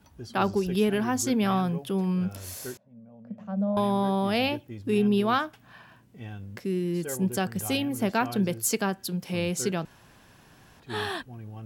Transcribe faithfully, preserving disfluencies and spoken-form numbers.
라고 이해를 하시면 좀 그 단어의 의미와 그 진짜 그 쓰임새가 좀 매치가 좀 되시려.